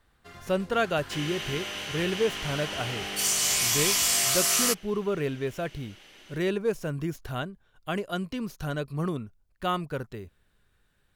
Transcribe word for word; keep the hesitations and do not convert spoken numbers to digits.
संत्रागाछी येथे रेल्वे स्थानक आहे, जे दक्षिण पूर्व रेल्वेसाठी रेल्वे संधिस्थान आणि अंतिम स्थानक म्हणून काम करते.